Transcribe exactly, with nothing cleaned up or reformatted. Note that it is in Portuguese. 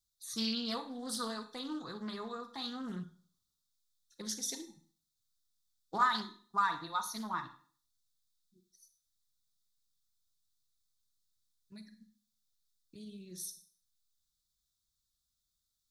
Sim, eu uso, eu tenho, o meu, eu tenho um. Eu esqueci o nome. Line, Line, eu assino Line. Muito. Isso.